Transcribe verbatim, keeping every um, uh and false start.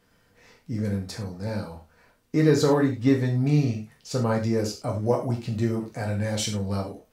even until now. It has already given me some ideas of what we can do at a national level.